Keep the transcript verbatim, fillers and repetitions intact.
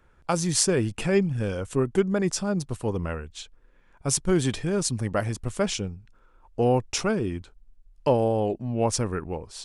As you say, he came here for a good many times before the marriage. I suppose you'd hear something about his profession, or trade, or whatever it was.